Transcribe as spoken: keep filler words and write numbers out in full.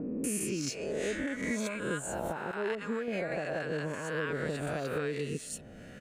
It was weird that it was an average.